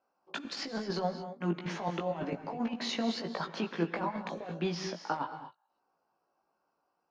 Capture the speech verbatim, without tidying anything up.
Pour toutes ces raisons, nous défendons avec conviction cet article quarante-trois bis A.